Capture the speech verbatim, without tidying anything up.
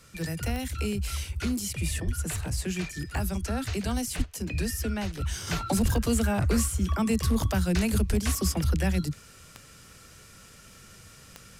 de la Terre et une discussion. Ça sera ce jeudi à vingt heures. Et dans la suite de ce mag, on vous proposera aussi un détour par Nègrepelisse au Centre d'art et de